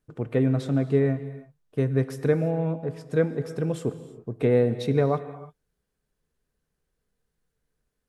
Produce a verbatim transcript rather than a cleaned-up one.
porque hay una zona que, que es de extremo, extremo, extremo sur, porque en Chile abajo